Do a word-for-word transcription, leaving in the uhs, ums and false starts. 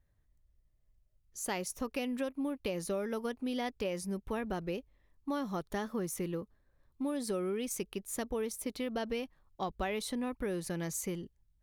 স্বাস্থ্য কেন্দ্ৰত মোৰ তেজৰ লগত মিলা তেজ নোপোৱাৰ বাবে মই হতাশ হৈছিলো। মোৰ জৰুৰী চিকিৎসা পৰিস্থিতিৰ বাবে অপাৰেশ্যনৰ প্ৰয়োজন আছিল।